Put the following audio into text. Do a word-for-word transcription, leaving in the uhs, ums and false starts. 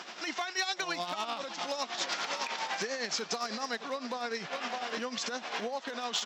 And he found the angle, he can, but it's blocked. It's a dynamic run by the youngster. Walker now